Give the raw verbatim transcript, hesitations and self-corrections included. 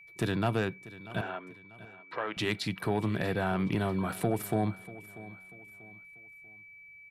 did another um, project, you'd call them, at um, you know, in my fourth form.